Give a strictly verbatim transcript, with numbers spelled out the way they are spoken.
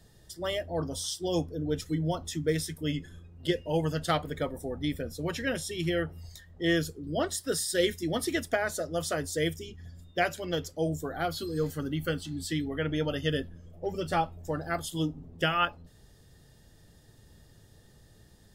slant or the slope in which we want to basically get over the top of the cover four defense. So what you're going to see here is once the safety, once he gets past that left side safety, that's when that's over, absolutely over for the defense. You can see we're going to be able to hit it over the top for an absolute dot.